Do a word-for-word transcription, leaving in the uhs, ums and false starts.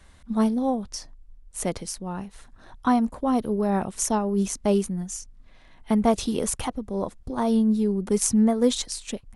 "My lord," said his wife, "I am quite aware of Saouy's baseness, and that he is capable of playing you this malicious trick.